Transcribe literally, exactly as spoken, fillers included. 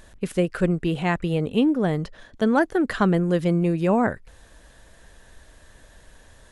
If they couldn't be happy in England, then let them come and live in New York.